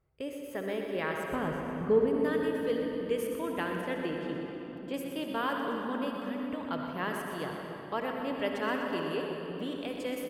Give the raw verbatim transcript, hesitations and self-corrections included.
इस समय के आसपास गोविंदा ने फिल्म डिस्को डांसर देखी, जिसके बाद उन्होंने घंटों अभ्यास किया और अपने प्रचार के लिए वी एच एस